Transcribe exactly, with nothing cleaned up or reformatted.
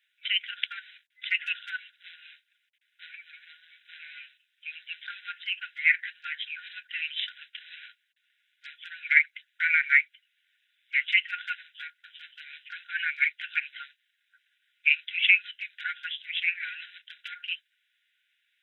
Itu saya untuk nafas, saya nggak untuk kaki.